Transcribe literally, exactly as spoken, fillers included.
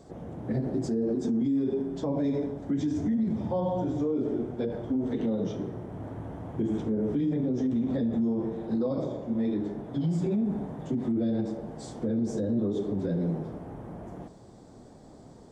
It's a, it's a real topic which is really hard to solve that through technology. With uh, free technology we can do a lot to make it easy to prevent spam senders from sending it.